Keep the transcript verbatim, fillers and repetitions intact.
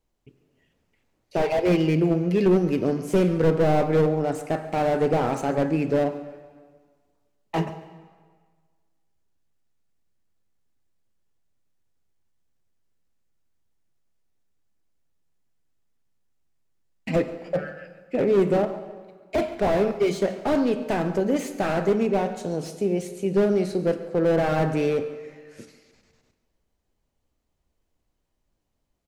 C'ho i capelli lunghi, lunghi, non sembro proprio una scappata di casa, capito? Eh, ecco, capito? E poi invece ogni tanto d'estate mi piacciono sti vestitoni super colorati.